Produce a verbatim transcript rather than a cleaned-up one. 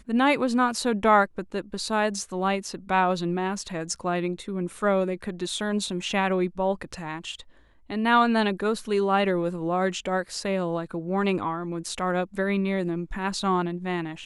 The night was not so dark but that besides the lights at bows and mastheads gliding to and fro, they could discern some shadowy bulk attached, and now and then a ghostly lighter with a large dark sail like a warning arm would start up very near them, pass on, and vanish.